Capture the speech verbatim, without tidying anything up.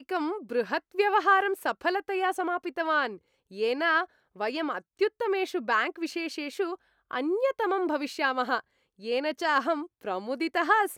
एकं बृहत् व्यवहारं सफलतया समापितवान्, येन वयम् अत्युत्तमेषु ब्याङ्क् विशेषेषु अन्यतमं भविष्यामः, येन च अहं प्रमुदितः अस्मि।